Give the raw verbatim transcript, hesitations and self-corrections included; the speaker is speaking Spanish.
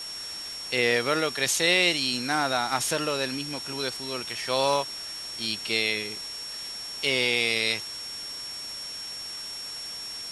eh, verlo crecer y nada, hacerlo del mismo club de fútbol que yo y que... Eh,